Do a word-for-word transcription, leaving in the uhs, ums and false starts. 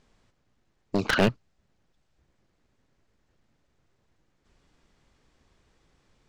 concret.